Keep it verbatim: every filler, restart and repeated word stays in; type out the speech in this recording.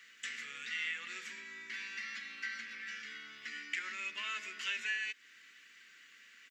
Venir de vous, que le brave prévert.